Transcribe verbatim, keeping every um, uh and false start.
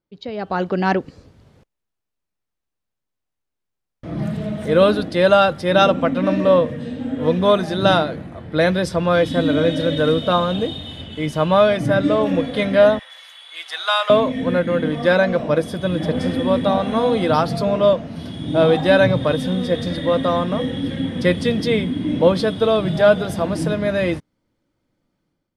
పిచ్చయ్య పాల్గొన్నారు. ఈరోజు చేలా చీరాల పట్టణంలో ఒంగోలు జిల్లా ప్లేనరీ సమావేశాలు నిర్వహించడం జరుగుతూ ఉంది. ఈ సమావేశాల్లో ముఖ్యంగా ఈ జిల్లాలో ఉన్నటువంటి విద్యారంగ పరిస్థితులను చర్చించబోతా ఉన్నాం. ఈ రాష్ట్రంలో విద్యారంగ పరిస్థితిని చర్చించబోతా ఉన్నాం. చర్చించి భవిష్యత్తులో విద్యార్థుల సమస్యల మీద